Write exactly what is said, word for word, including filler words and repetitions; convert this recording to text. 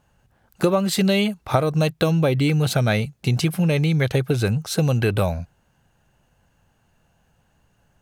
गोबांसिनै भारतनाट्यम बायदि मोसानाय दिन्थिफुंनायनि मेथाइफोरजों सोमोन्दो दं।